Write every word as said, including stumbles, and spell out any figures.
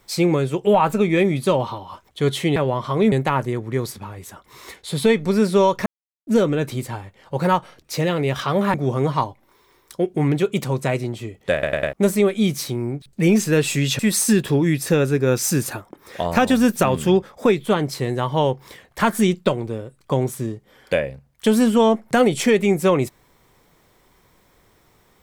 新闻说哇这个元宇宙好啊，就去年往航运大跌五六十趴以上，所以不是说看热门的题材，我看到前两年航海股很好，我我们就一头栽进去。对，那是因为疫情临时的需求，去试图预测这个市场，哦、他就是找出会赚钱，嗯、然后他自己懂的公司。对，就是说，当你确定之后，你